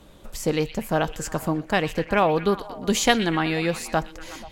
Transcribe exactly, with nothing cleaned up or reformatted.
upp sig lite för att det ska funka riktigt bra. Och då, då känner man ju just att